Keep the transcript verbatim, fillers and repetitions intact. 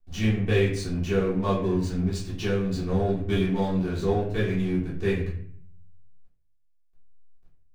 Jim Bates and Joe Muggles and Mister Jones and old Billy Maunders all telling you that they'd